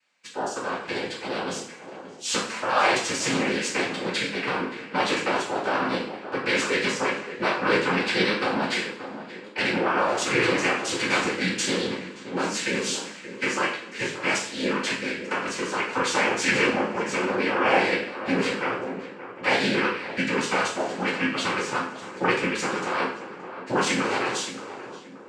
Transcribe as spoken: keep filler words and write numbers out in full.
That page closed. Surprised to see me escape what you've become. Not just basketball dominant, but basically just like not really communicated by much anyone else. For example, so twenty eighteen was his, his like his best year to me. That was his like first science. He did one point seven in the array. He was incredible. That year, he threw his fastball forty-three percent of the time. forty-three percent of the time. Forcing the last.